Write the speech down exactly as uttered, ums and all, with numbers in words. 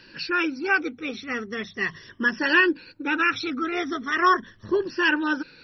شاید زیادی پیشرفت داشته. مثلا در بخش گریز و فرار خوب سرباز